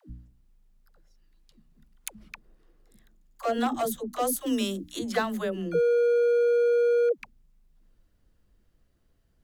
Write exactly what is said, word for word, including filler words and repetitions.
Kono osukosume ijanvuemo.